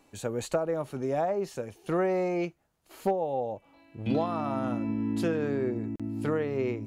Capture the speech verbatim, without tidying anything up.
So we're starting off with the A, so three, four, one, two, three,